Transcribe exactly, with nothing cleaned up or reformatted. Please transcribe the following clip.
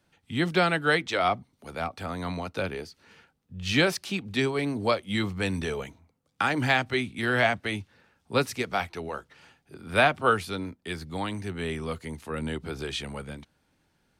You've done a great job, without telling them what that is. Just keep doing what you've been doing. I'm happy. You're happy. Let's get back to work. That person is going to be looking for a new position within